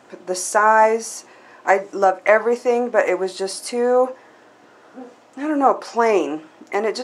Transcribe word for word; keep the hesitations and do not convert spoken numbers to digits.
the size. I love everything, but it was just too, I don't know, plain. And it just